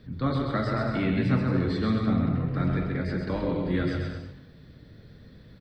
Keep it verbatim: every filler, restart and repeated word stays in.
en toda su casa y en esa proyección tan importante que hace todos los días